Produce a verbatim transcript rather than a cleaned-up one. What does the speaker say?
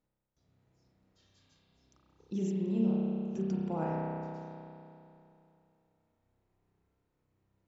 извини но ты тупая